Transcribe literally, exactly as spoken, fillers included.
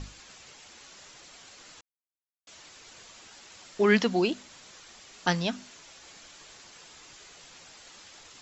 올드보이? 아니야?